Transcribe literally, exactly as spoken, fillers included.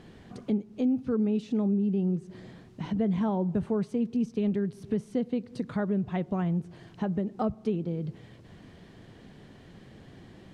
And informational meetings have been held before safety standards specific to carbon pipelines have been updated